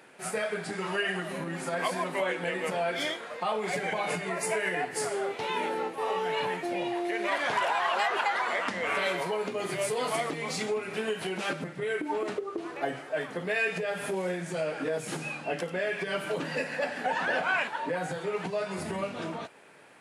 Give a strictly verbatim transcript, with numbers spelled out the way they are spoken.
Step into the ring with Maurice. I've seen him fight many times. How was your boxing experience? That was one of the most exhausting things you want to do if you're not prepared for it. I, I commend Jeff for his, uh, yes, I commend Jeff for, yes, a little blood was drawn.